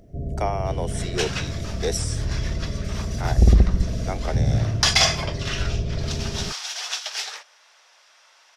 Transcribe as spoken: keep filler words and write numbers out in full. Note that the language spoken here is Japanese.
かの水曜日です。はい。なんかね、